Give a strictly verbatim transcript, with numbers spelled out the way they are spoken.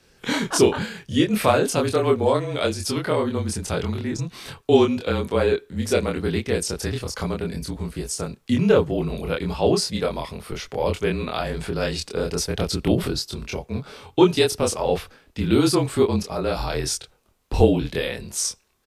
So, jedenfalls habe ich dann heute Morgen, als ich zurückkam, habe ich noch ein bisschen Zeitung gelesen. Und äh, weil, wie gesagt, man überlegt ja jetzt tatsächlich, was kann man denn in Zukunft jetzt dann in der Wohnung oder im Haus wieder machen für Sport, wenn einem vielleicht äh, das Wetter zu doof ist zum Joggen. Und jetzt pass auf, die Lösung für uns alle heißt Pole Dance.